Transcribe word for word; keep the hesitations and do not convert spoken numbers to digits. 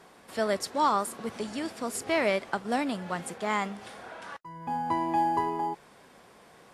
fill its walls with the youthful spirit of learning once again.